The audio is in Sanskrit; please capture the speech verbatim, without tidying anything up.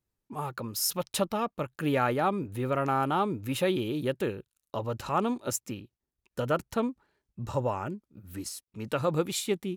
अस्माकं स्वच्छताप्रक्रियायां विवरणानां विषये यत् अवधानम् अस्ति तदर्थं भवान् विस्मितः भविष्यति।